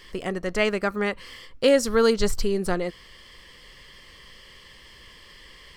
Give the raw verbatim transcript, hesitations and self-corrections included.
At the end of the day, the government is really just teens on it.